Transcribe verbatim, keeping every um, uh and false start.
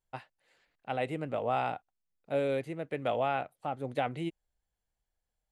อะอะไรที่มันแบบว่าเออที่มันเป็นแบบว่าความทรงจำที่